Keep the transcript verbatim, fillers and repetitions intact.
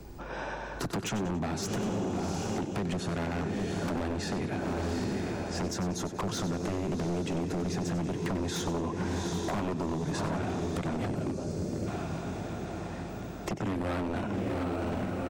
Tutto ciò non basta, il peggio sarà domani sera, senza un soccorso da te e dai miei genitori, senza vedere più nessuno, quale dolore sarà per la mia mamma. Ti prego, Anna,